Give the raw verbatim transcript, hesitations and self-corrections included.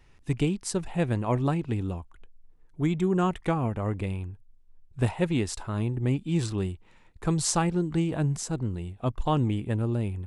The gates of heaven are lightly locked. We do not guard our gain. The heaviest hind may easily come silently and suddenly upon me in a lane.